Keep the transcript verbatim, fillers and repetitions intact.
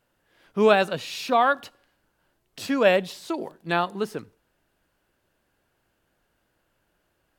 who has a sharp, two-edged sword. Now, listen.